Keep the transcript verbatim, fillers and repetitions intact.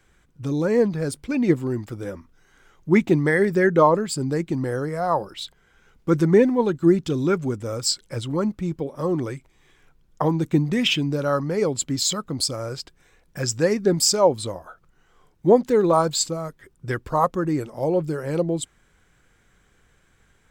The land has plenty of room for them. We can marry their daughters and they can marry ours. But the men will agree to live with us as one people only, on the condition that our males be circumcised as they themselves are. Won't their livestock, their property, and all of their animals